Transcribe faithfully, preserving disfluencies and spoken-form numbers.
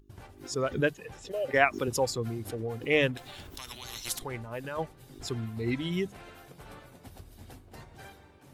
So that, that's a small gap, but it's also a meaningful one. And by the way, he's twenty-nine now, so maybe